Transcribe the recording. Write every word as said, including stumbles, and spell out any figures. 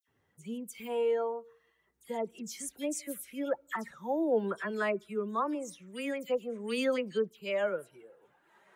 detail that it just makes you feel at home and like your mom is really taking really good care of you.